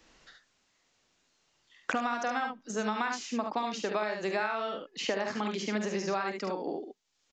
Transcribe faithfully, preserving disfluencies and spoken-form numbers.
כלומר, אתה אומר, זה ממש מקום שבו האתגר של איך מרגישים את זה ויזואלית הוא